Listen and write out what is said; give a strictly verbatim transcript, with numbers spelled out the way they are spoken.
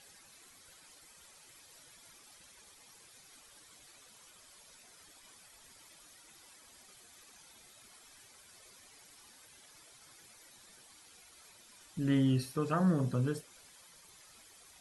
Listo, Samu. Entonces,